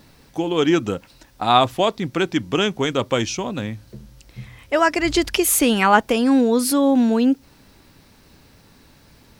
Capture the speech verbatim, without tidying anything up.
colorida. A foto em preto e branco ainda apaixona, hein? Eu acredito que sim, ela tem um uso muito